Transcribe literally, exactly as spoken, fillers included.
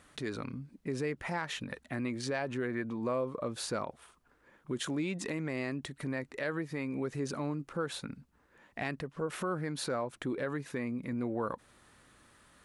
Egotism is a passionate and exaggerated love of self, which leads a man to connect everything with his own person and to prefer himself to everything in the world.